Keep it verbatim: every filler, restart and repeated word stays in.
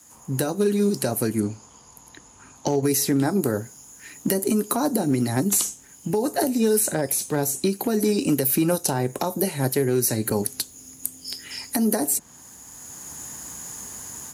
W W. Always remember that in codominance, both alleles are expressed equally in the phenotype of the heterozygote. And that's